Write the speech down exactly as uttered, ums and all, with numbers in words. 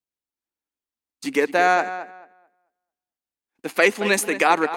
Do you get that? The faithfulness that God requires